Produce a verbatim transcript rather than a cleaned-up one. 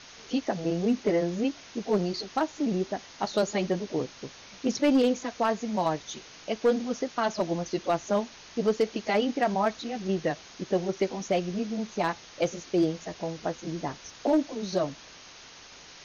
fica meio em transe e com isso facilita a sua saída do corpo. Experiência quase morte é quando você passa alguma situação que você fica entre a morte e a vida, então você consegue vivenciar essa experiência com facilidade. Conclusão: